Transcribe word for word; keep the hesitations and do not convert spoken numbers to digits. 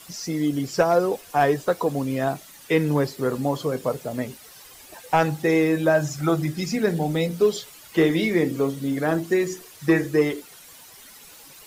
civilizado a esta comunidad en nuestro hermoso departamento. Ante las, los difíciles momentos que viven los migrantes desde